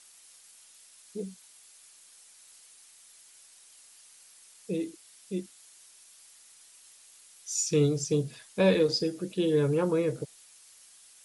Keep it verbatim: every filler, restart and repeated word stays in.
E, e- sim, sim. É, eu sei porque a minha mãe é